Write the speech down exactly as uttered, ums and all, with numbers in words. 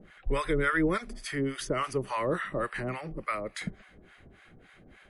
Welcome everyone to Sounds of Horror, our panel about